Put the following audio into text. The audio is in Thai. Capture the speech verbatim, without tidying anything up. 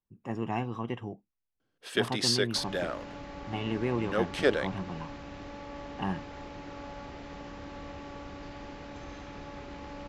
แต่สุดท้ายคือเขาจะทุกข์ แล้วเขาจะไม่มีค fifty-six วามสุข down. ใน level เดียวกั No นกับที่เขา kidding. ทำกับเรา อา